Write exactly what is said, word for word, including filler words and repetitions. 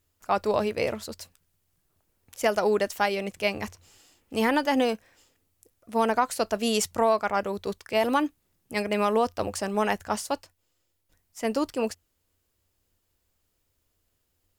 kaatuu ohi virussut. Sieltä uudet Fäijönit kengät. Niin hän on tehnyt vuonna kaksituhattaviisi Pro-gradu-tutkielman, jonka nimi on Luottamuksen monet kasvot. Sen tutkimuksen